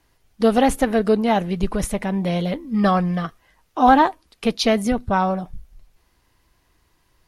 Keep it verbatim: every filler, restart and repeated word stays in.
Dovreste vergognarvi di queste candele, nonna, ora che c'è zio Paolo.